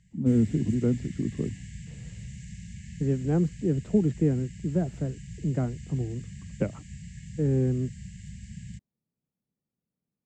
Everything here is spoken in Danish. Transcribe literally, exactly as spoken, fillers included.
med se på dit ansigtsudtryk. Jeg vil, nærmest, jeg vil tro, det sker i hvert fald en gang om ugen. Ja. Øhm,